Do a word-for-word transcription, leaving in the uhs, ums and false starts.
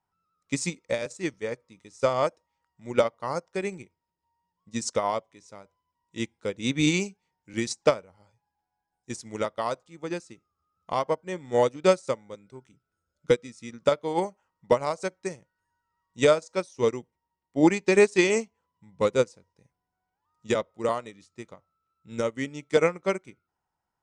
किसी ऐसे व्यक्ति के साथ मुलाकात करेंगे जिसका आपके साथ एक करीबी रिश्ता रहा है। इस मुलाकात की वजह से आप अपने मौजूदा संबंधों की गतिशीलता को बढ़ा सकते हैं या इसका स्वरूप पूरी तरह से बदल सकते हैं, या पुराने रिश्ते का नवीनीकरण करके